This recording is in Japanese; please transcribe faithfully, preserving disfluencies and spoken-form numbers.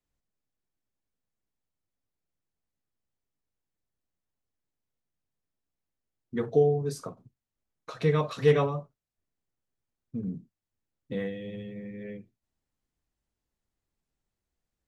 旅行ですか？掛川、掛川。うん。え